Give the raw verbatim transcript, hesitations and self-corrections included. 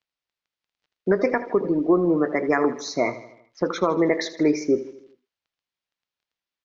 No té cap contingut ni material obscè, sexualment explícit.